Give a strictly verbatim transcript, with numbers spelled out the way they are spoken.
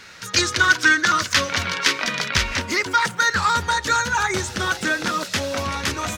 It's not enough. Oh. If I spend all my dollar, it's not enough. Oh. No